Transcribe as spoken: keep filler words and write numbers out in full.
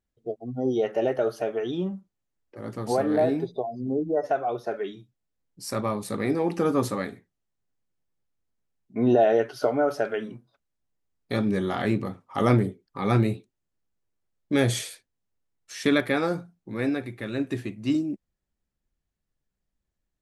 تسعمية وتلاتة وسبعين ولا تلاتة وسبعين. تسعمية وسبعة وسبعين؟ سبعة وسبعين، أقول تلاتة وسبعين. لا، هي تسعمية وسبعين. يا ابن اللعيبة، عالمي عالمي. ماشي. خش لك أنا، بما إنك اتكلمت في الدين.